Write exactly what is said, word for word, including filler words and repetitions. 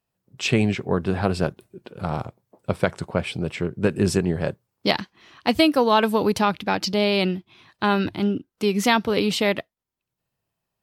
change, or do, how does that uh, affect the question that you're that is in your head? Yeah, I think a lot of what we talked about today, and um, and the example that you shared,